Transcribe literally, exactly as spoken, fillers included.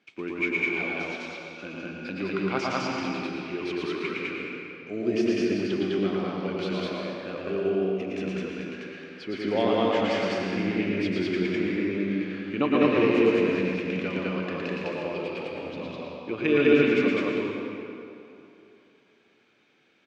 spiritual health, and, and your capacity to heal spiritually. All these things that we talk about on the website, they're all interlinked. So if you are interested in healing and spiritual healing, you're not going to heal anything if you don't identify what those problems are. You'll heal anything from